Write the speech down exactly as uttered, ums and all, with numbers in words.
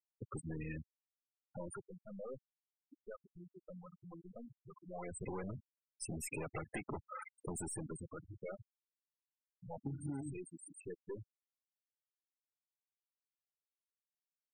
pues me estaba pensando, a ver, ya pues no soy tan bueno como el demás, yo cómo voy a ser bueno si ni siquiera practico. Entonces empecé a practicar, como a dieciséis, diecisiete,